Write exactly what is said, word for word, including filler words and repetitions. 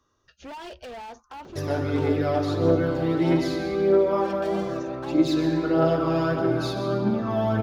Fly eas Stabilia sorte di Sion, ci sembrava di sognare.